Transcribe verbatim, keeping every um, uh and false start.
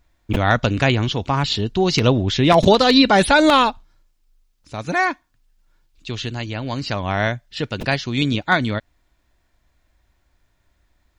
女儿本该阳寿八十，多写了五十，要活到一百三了。啥子呢？就是那阎王小儿是本该属于你二女儿。